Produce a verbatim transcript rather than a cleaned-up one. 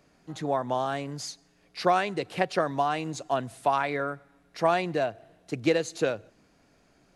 into our minds, trying to catch our minds on fire, trying to, to get us to